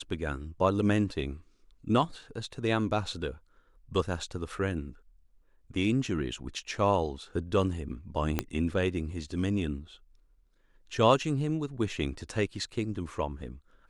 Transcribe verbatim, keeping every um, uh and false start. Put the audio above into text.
began by lamenting, not as to the ambassador, but as to the friend, the injuries which Charles had done him by invading his dominions, charging him with wishing to take his kingdom from him